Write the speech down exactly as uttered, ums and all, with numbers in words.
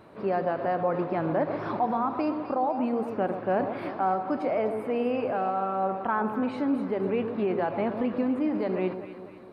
किया जाता है बॉडी के अंदर, और वहाँ पे एक प्रॉब यूज़ कर कर आ, कुछ ऐसे ट्रांसमिशंस जनरेट किए जाते हैं, फ्रीक्वेंसीज जनरेट